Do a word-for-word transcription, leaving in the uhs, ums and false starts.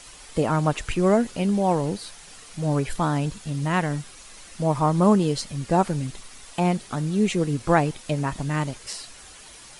They are much purer in morals, more refined in matter, more harmonious in government, and unusually bright in mathematics.